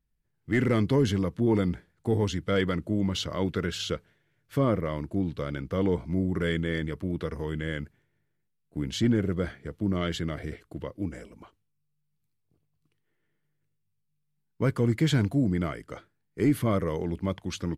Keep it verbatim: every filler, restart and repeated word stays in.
Virran toisella puolen kohosi päivän kuumassa auteressa Faaraon kultainen talo muureineen ja puutarhoineen, kuin sinervä ja punaisena hehkuva unelma. Vaikka oli kesän kuumin aika, ei Faarao ollut matkustanut